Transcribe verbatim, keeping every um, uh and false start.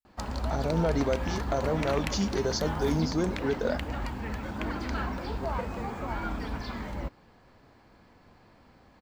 Arraunlari bati arrauna hautsi eta salto egin zuen uretara.